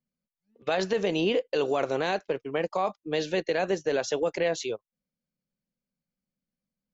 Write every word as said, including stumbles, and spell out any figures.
Va esdevenir el guardonat per primer cop més veterà des de la seva creació.